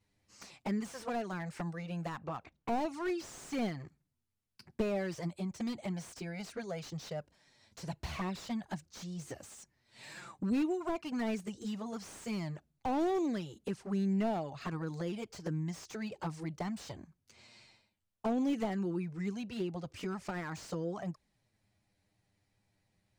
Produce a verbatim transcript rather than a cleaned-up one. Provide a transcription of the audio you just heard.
And this is what I learned from reading that book. Every sin bears an intimate and mysterious relationship to the passion of Jesus. We will recognize the evil of sin only if we know how to relate it to the mystery of redemption. Only then will we really be able to purify our soul and